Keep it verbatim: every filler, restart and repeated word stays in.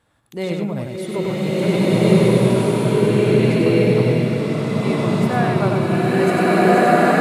네. 지금은 X로 바뀌었죠.